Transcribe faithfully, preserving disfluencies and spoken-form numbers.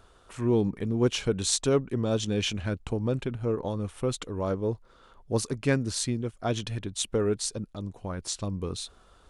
room in which her disturbed imagination had tormented her on her first arrival was again the scene of agitated spirits and unquiet slumbers.